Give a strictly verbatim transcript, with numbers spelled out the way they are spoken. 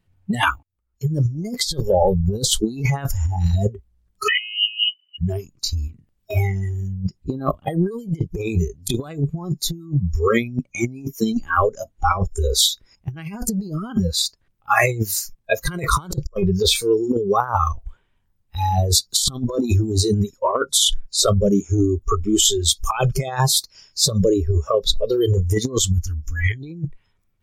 Now, in the midst of all this, we have had nineteen. And, you know, I really debated, do I want to bring anything out about this? And I have to be honest, I've I've kind of contemplated this for a little while. As somebody who is in the arts, somebody who produces podcasts, somebody who helps other individuals with their branding,